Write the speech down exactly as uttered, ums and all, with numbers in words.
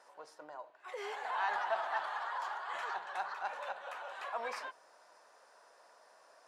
was the milk. and, and we.